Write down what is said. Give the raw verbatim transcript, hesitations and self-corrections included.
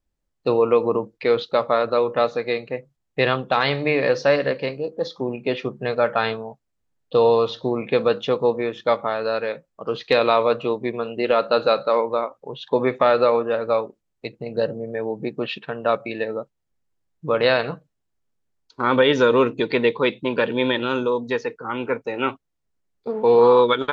तो वो लोग रुक के उसका फायदा उठा सकेंगे। फिर हम टाइम भी ऐसा ही रखेंगे कि स्कूल के छूटने का टाइम हो, तो स्कूल के बच्चों को भी उसका फायदा रहे, और उसके अलावा जो भी मंदिर आता जाता होगा उसको भी फायदा हो जाएगा। इतनी गर्मी में वो भी कुछ ठंडा पी लेगा। बढ़िया है ना। हाँ भाई जरूर, क्योंकि देखो इतनी गर्मी में ना लोग जैसे काम करते हैं ना, तो वो मतलब